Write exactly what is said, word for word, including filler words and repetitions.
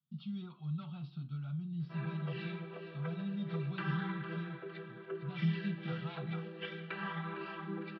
Situé au nord-est de la municipalité, dans la limite voisine d'Astigarraga.